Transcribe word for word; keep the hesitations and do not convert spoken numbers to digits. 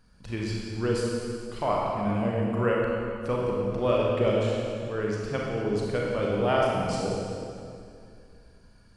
His wrist caught in an iron grip, felt the blood gush where his temple was cut by the last missile.